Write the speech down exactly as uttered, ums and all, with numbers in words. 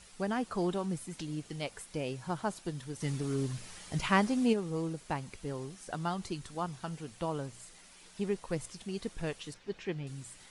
When I called on Missus Lee the next day, her husband was in the room, and handing me a roll of bank bills, amounting to one hundred dollars, he requested me to purchase the trimmings